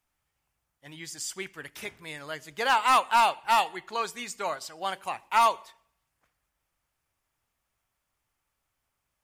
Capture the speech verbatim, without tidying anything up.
And he used his sweeper to kick me in the legs. Said, get out, out, out, out. We close these doors at one o'clock. Out.